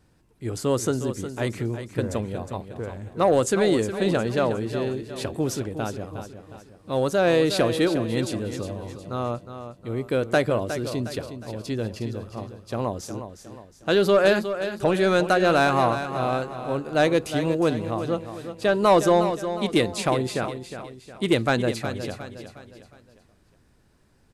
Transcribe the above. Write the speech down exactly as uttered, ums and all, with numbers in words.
有时候甚至比 I Q 更重要。对，那我这边也分享一下我一些小故事给大家哈。啊，我在小学五年级的时候，那有一个代课老师姓蒋，我记得很清楚哈，蒋老师，他就说，哎，同学们大家来哈，啊，我来个题目问你哈，说现在闹钟一点敲一下，一点半再敲一下。